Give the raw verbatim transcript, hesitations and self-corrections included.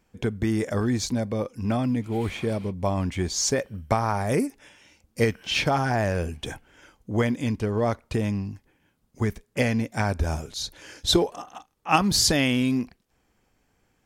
to be a reasonable, non-negotiable boundary set by a child when interacting with any adults. So I'm saying